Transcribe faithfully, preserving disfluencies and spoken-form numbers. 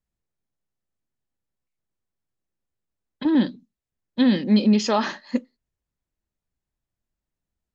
嗯嗯，你你说。